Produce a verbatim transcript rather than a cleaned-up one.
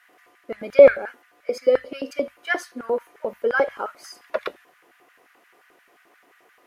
The Madeira is located just north of the lighthouse.